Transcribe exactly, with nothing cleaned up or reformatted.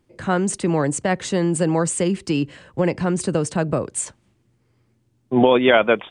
it comes to more inspections and more safety when it comes to those tugboats? Well, yeah, that's